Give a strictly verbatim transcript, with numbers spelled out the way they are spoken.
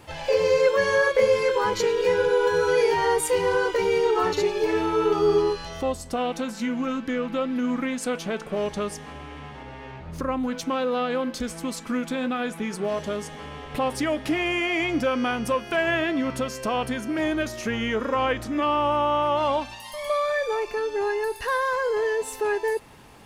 He will be watching you, yes, he'll be watching you. For starters, you will build a new research headquarters, from which my Liontist will scrutinize these waters. Plus your king demands a venue to start his ministry right now. More like a royal palace for the